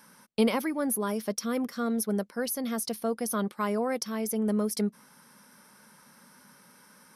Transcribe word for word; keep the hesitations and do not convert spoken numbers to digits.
In everyone's life, a time comes when the person has to focus on prioritizing the most important